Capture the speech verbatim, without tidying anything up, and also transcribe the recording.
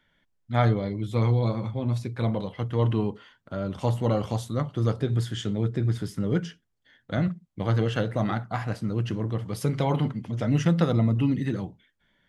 ايوه ايوه بالظبط، هو هو نفس الكلام برضه، تحط برضه آه، الخاص ورق الخاص ده، تفضل تكبس في السندوتش، تكبس في السندوتش، فاهم؟ لغايه يا باشا هيطلع معاك احلى سندوتش برجر. بس انت برضه ما تعملوش انت غير لما تدوق من ايدي الاول.